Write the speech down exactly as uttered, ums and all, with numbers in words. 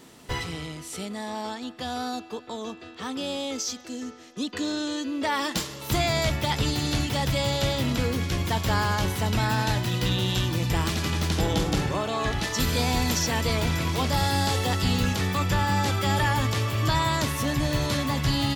消せない過去を激しく憎んだ世界が全部逆さまに見えた。おろ自転車でお互いお宝